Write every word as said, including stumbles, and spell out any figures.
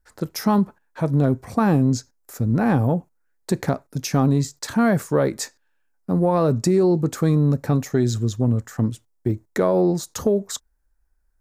that Trump had no plans, for now, to cut the Chinese tariff rate. And while a deal between the countries was one of Trump's big goals, talks